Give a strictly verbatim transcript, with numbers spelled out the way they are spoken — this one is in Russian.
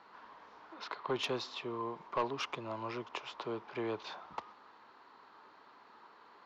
с какой частью полушкина мужик чувствует привет?